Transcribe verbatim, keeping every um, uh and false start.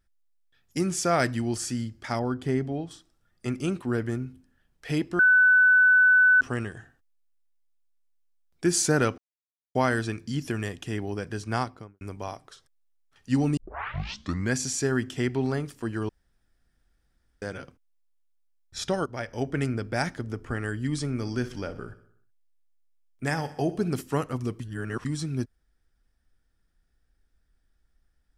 Inside you will see power cables, an ink ribbon, paper, printer. This setup requires an Ethernet cable that does not come in the box. You will need the necessary cable length for your setup. Start by opening the back of the printer using the lift lever. Now open the front of the printer using the